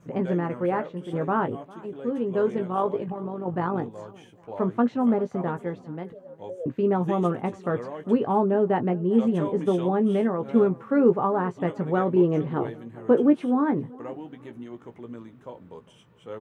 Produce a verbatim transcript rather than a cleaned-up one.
enzymatic reactions in your body, including those involved in hormonal balance. From functional medicine doctors to mental and female hormone experts, we all know that magnesium is the one mineral to improve all aspects of well-being and health. But which one? But I will be giving you a couple of million cotton buds. So